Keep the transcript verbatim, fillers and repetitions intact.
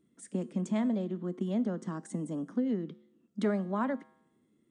get contaminated with the endotoxins include during water